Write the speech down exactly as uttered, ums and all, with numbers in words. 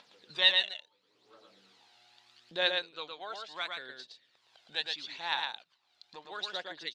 then, then the worst records that you have, the worst records that